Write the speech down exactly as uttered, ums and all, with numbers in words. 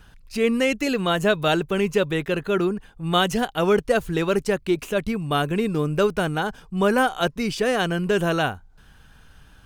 चेन्नईतील माझ्या बालपणीच्या बेकरकडून माझ्या आवडत्या फ्लेवरच्या केकसाठी मागणी नोंदवताना मला अतिशय आनंद झाला.